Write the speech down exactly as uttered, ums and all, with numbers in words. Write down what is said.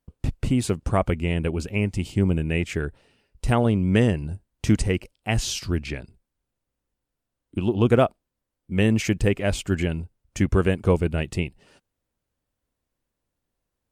p- piece of propaganda. It was anti-human in nature, telling men to take estrogen. You l- look it up. Men should take estrogen to prevent COVID nineteen.